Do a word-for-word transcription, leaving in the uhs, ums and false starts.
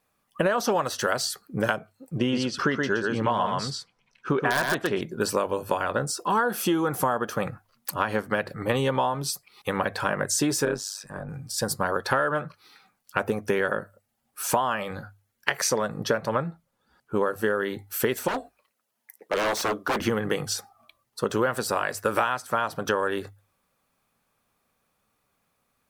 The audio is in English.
And I also want to stress that these, these preachers, preachers, imams, who, who advocate this level of violence are few and far between. I have met many imams in my time at C S I S and since my retirement. I think they are fine, excellent gentlemen who are very faithful, but also good human beings. So to emphasize, the vast, vast majority